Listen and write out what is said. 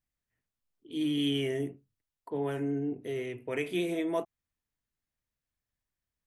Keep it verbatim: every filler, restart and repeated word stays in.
Y como en, eh, por X motivo